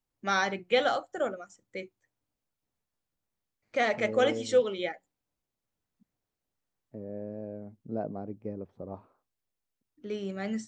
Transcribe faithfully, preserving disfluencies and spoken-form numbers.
مع رجالة اكتر ولا مع ستات؟ ك ككواليتي آه، شغل يعني. آه، لا، مع رجالة بصراحة. ليه؟ مع ان